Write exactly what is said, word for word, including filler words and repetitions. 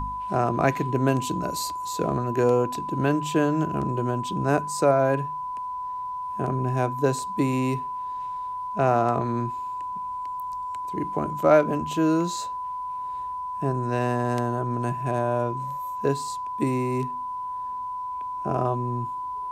um, I can dimension this. So I'm going to go to dimension, and I'm going to dimension that side, and I'm going to have this be um, three point five inches, and then I'm going to have this be um,